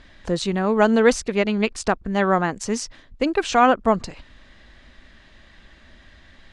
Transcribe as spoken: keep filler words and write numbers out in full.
Others, you know, run the risk of getting mixed up in their romances. Think of Charlotte Bronte.